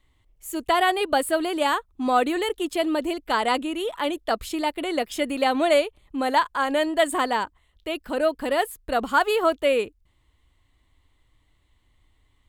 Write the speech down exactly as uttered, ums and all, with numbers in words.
सुताराने बसवलेल्या modular किचनमधील कारागिरी आणि तपशिलाकडे लक्ष दिल्यामुळे मला आनंद झाला. ते खरोखरच प्रभावी होते.